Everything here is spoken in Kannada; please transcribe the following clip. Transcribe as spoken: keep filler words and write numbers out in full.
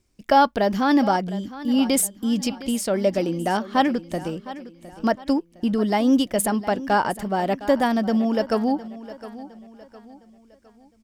ಜಿಕಾ ಪ್ರಧಾನವಾಗಿ ಈಡಿಸ್ ಈಜಿಪ್ಟಿ ಸೊಳ್ಳೆಗಳಿಂದ ಹರಡುತ್ತದೆ ಮತ್ತು ಇದು ಲೈಂಗಿಕ ಸಂಪರ್ಕ ಅಥವಾ ರಕ್ತದಾನದ ಮೂಲಕವೂ